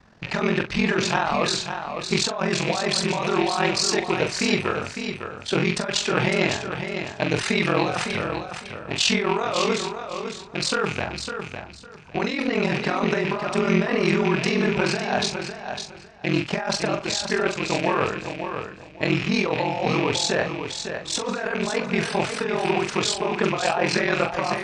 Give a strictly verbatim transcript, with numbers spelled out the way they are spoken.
Come into Peter's house, he saw his wife's mother lying sick with a fever. So he touched her hand, and the fever left her. And she arose and served them. When evening had come, they brought to him many who were demon-possessed. And he cast out the spirits with a word, and he healed all who were sick, so that it might be fulfilled which was spoken by Isaiah the prophet.